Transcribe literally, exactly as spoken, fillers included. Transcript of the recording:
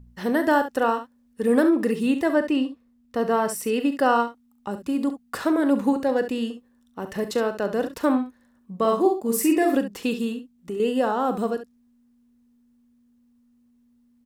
धनदात्रा ऋणं गृहीतवती तदा सेविका अतिदुःखम् अनुभूतवती, अथ च तदर्थं बहुकुसितवृद्धिः देया अभवत्।